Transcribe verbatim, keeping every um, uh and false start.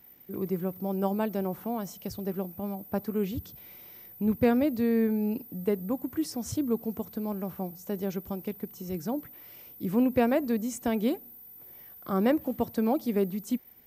au développement normal d'un enfant ainsi qu'à son développement pathologique, nous permet d'être beaucoup plus sensible au comportement de l'enfant. C'est-à-dire, je vais prendre quelques petits exemples, ils vont nous permettre de distinguer un même comportement qui va être du type